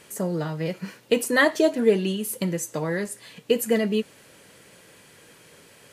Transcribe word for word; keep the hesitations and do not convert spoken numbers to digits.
So love it. It's not yet released in the stores. It's gonna be